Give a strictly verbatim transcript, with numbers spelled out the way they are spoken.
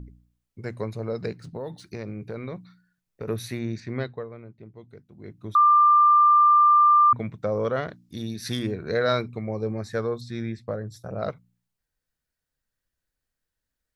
de consolas de Xbox y de Nintendo, pero sí, sí me acuerdo en el tiempo que tuve que usar computadora y sí, eran como demasiados C Ds para instalar.